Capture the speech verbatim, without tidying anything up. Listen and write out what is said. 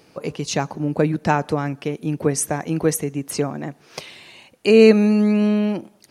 e che ci ha comunque aiutato anche in questa, in questa edizione. E,